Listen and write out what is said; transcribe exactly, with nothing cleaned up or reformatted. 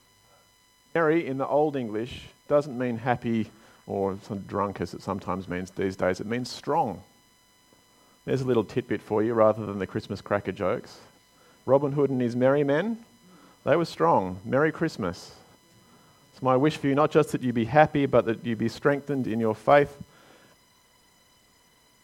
Merry in the Old English doesn't mean happy or sort of drunk as it sometimes means these days. It means strong. There's a little tidbit for you rather than the Christmas cracker jokes. Robin Hood and his merry men, they were strong. Merry Christmas. It's my wish for you, not just that you be happy, but that you be strengthened in your faith